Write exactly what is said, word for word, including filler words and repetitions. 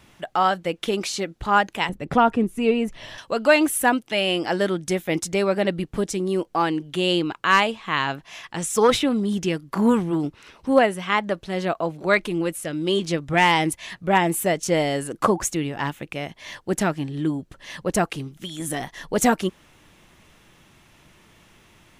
of the Kingship podcast, the Clocking series. We're going something a little different. Today we're going to be putting you on game. I have a social media guru who has had the pleasure of working with some major brands, brands such as Coke Studio Africa. We're talking Loop. We're talking Visa. We're talking